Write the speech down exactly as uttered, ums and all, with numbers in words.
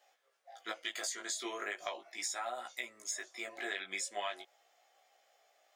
La aplicación estuvo rebautizada en septiembre del mismo año.